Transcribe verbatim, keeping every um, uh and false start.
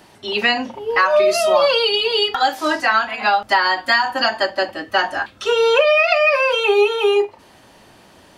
even after you swap. Let's slow it down and go da da da da da da da da. Keep.